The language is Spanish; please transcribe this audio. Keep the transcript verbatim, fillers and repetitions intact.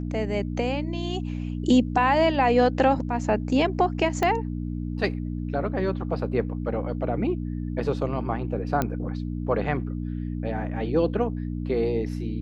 este, de tenis y pádel, ¿hay otros pasatiempos que hacer? Sí, claro que hay otros pasatiempos, pero eh, para mí esos son los más interesantes, pues. Por ejemplo, eh, hay otro que si